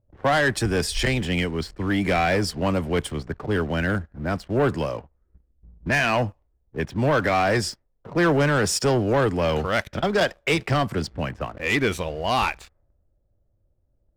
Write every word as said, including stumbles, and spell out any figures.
Prior to this changing, it was three guys, one of which was the clear winner, and that's Wardlow. Now, it's more guys. Clear winner is still Wardlow. Correct. And I've got eight confidence points on it. Eight is a lot.